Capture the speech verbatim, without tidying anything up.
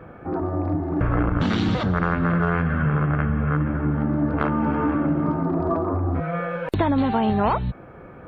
頼めばいいの？